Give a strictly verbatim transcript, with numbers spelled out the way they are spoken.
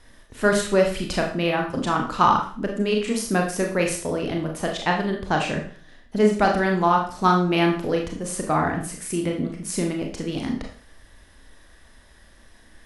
The first whiff he took made Uncle John cough, but the Major smoked so gracefully and with such evident pleasure that his brother-in-law clung manfully to the cigar and succeeded in consuming it to the end.